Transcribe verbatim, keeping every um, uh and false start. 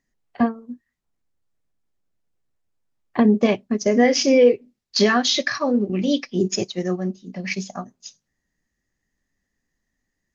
嗯嗯，对，我觉得是只要是靠努力可以解决的问题，都是小问题。